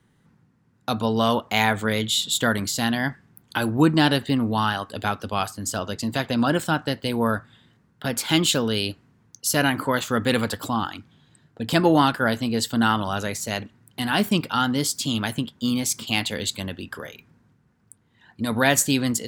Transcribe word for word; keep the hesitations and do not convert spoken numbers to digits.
a below average starting center, I would not have been wild about the Boston Celtics. In fact, I might have thought that they were potentially set on course for a bit of a decline. But Kemba Walker, I think, is phenomenal, as I said. And I think on this team, I think Enes Kanter is going to be great. You know, Brad Stevens